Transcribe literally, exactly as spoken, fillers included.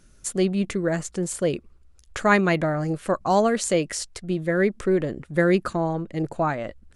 leave you to rest and sleep. Try, my darling, for all our sakes, to be very prudent, very calm and quiet.